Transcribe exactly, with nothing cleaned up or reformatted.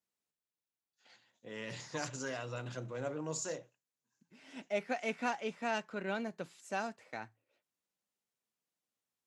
אז אנחנו בואי נעביר נושא. איך הקורונה תופסה אותך?